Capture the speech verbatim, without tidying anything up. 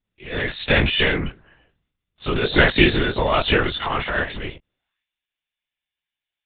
an extension. So this next season is the last year of his contract.